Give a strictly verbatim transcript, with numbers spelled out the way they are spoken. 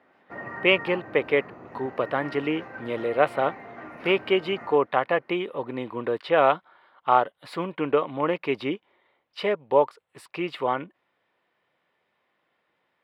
ᱯᱮᱜᱮᱞ ᱯᱮᱠᱮᱴ ᱠᱩ ᱯᱟᱛᱟᱧᱡᱚᱞᱤ ᱧᱮᱞᱮ ᱨᱟᱥᱟ, ᱯᱮ ᱠᱮᱡᱤ ᱠᱚ ᱴᱟᱴᱟ ᱴᱤ ᱚᱜᱱᱤ ᱜᱩᱰᱟᱹ ᱪᱟ ᱟᱨ ᱥᱩᱱ ᱴᱩᱰᱟᱹᱜ ᱢᱚᱬᱮ ᱠᱮᱡᱤ ᱪᱮᱯᱷᱵᱚᱥᱥ ᱥᱠᱤᱡᱣᱟᱱ